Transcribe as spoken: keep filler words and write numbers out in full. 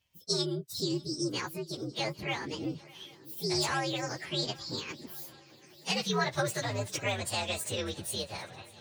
into the emails so you can go through them and see all your little creative hands. And if you want to post it on Instagram and tag us too, we can see it that way.